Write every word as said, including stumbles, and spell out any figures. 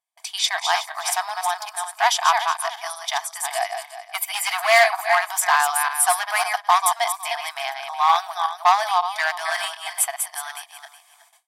a t-shirt like for someone wanting a fresh outfit that feels just as good. It's easy to wear in affordable styles. Celebrate your ultimate Stanley man in long, long quality, durability, and sensibility.